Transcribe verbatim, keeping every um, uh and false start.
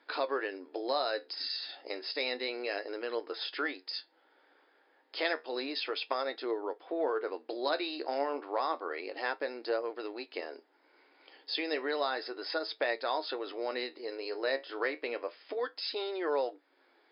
covered in blood and standing uh, in the middle of the street. Kenner police responded to a report of a bloody armed robbery. It happened uh, over the weekend. Soon they realized that the suspect also was wanted in the alleged raping of a fourteen-year-old